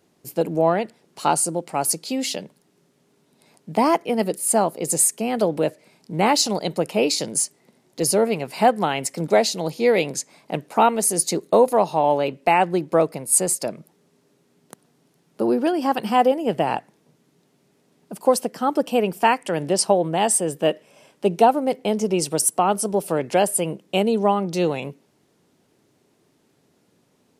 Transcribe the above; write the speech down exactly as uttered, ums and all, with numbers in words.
that warrant possible prosecution. That in of itself is a scandal with national implications, deserving of headlines, congressional hearings, and promises to overhaul a badly broken system. But we really haven't had any of that. Of course, the complicating factor in this whole mess is that the government entities responsible for addressing any wrongdoing